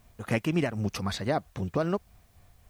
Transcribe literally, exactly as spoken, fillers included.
Lo que hay que mirar mucho más allá, puntual no,